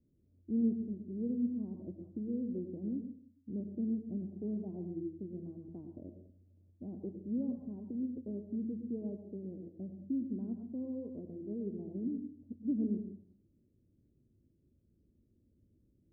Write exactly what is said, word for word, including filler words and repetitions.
You need to really have a clear vision, mission, and core values for your nonprofit. Now, if you don't have these, or if you just feel like they're a huge mouthful or they're really lame, then